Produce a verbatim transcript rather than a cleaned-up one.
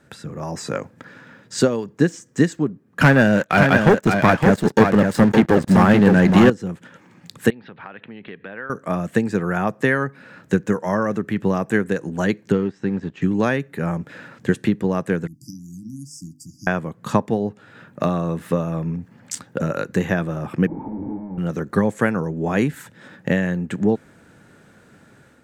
episode also. So this this would kind of, I, I hope this podcast hope this will open podcast up some people's mind and ideas mind. of things of how to communicate better, uh, things that are out there, that there are other people out there that like those things that you like. Um, there's people out there that have a couple of, um, uh, they have a maybe another girlfriend or a wife, and we'll